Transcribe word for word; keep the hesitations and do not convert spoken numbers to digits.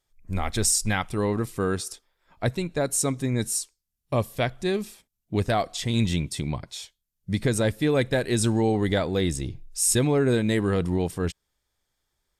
not just snap throw over to first. I think that's something that's effective without changing too much, because I feel like that is a rule we got lazy, similar to the neighborhood rule for